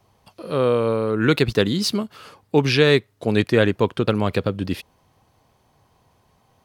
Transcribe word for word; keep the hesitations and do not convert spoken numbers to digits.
euh, le capitalisme, objet qu'on était à l'époque totalement incapable de définir.